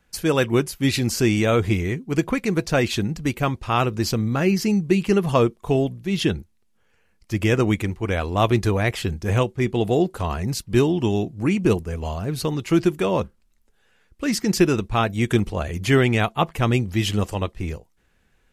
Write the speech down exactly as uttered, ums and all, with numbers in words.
It's Phil Edwards, Vision C E O here, with a quick invitation to become part of this amazing beacon of hope called Vision. Together we can put our love into action to help people of all kinds build or rebuild their lives on the truth of God. Please consider the part you can play during our upcoming Vision-a-thon appeal.